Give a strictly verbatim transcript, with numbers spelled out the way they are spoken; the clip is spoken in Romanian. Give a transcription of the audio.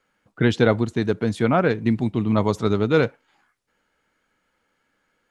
creșterea vârstei de pensionare, din punctul dumneavoastră de vedere?